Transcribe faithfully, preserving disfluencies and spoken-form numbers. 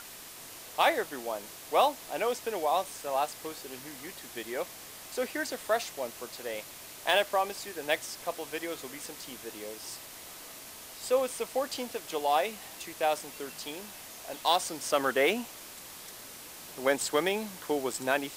Hi everyone! Well, I know it's been a while since I last posted a new YouTube video, so here's a fresh one for today, and I promise you the next couple videos will be some tea videos. So it's the fourteenth of July two thousand thirteen, an awesome summer day. I went swimming, pool was ninety-three